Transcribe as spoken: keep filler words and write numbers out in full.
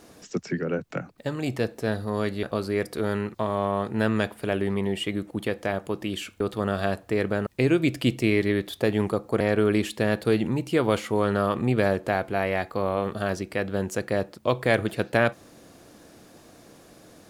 ezt a cigarettát. Említette, hogy azért ön a nem megfelelő minőségű kutyatápot is ott van a háttérben. Egy rövid kitérőt tegyünk akkor erről is, tehát hogy mit javasolna, mivel táplálják a házi kedvenceket, akár hogyha táp...